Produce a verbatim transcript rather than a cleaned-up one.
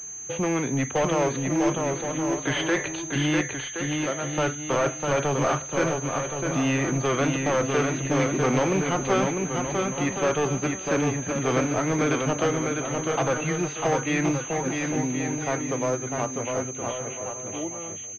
Öffnungen in die Porterhaus in die Porterhaus gesteckt, die, die seit bereits zweitausendachtzehn die Insolvenzpolizei übernommen hatte, die zweitausendsiebzehn die Insolvenz angemeldet hatte, aber dieses Vorgehen ist in keinster Weise partnerschaftlich.